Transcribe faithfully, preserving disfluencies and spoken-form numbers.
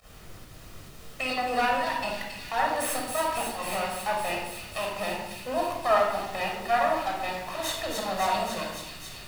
तेलंगाना एक अर्धसंपर्क है ਅਤੇ ਇੱਥੇ ਮੁੱਖ ਤੌਰ ਉੱਤੇ ਗਰਮ ਅਤੇ ਖੁਸ਼ਕ ਜਲਵਾਯੂ ਹੈ।